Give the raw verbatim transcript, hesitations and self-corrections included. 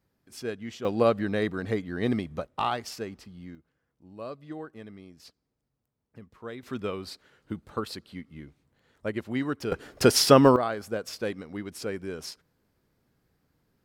It said, you shall love your neighbor and hate your enemy. But I say to you, love your enemies and pray for those who persecute you. Like if we were to, to summarize that statement, we would say this.